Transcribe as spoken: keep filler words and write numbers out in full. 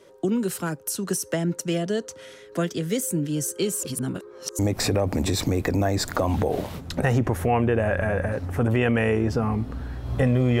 ungefragt zugespammt werdet? Wollt ihr wissen, wie es ist? Mix it up and just make a nice gumbo. He performed it at, at, at, for the V M As um, in New York.